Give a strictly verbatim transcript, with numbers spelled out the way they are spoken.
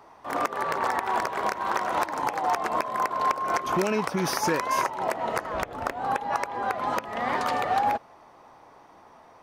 twenty-two six.